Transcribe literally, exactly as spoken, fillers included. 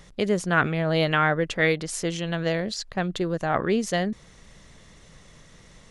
It is not merely an arbitrary decision of theirs, come to without reason.